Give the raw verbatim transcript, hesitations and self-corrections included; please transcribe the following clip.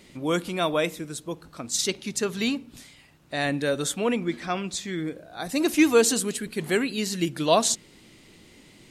working our way through this book consecutively. And uh, this morning we come to, I think, a few verses which we could very easily gloss.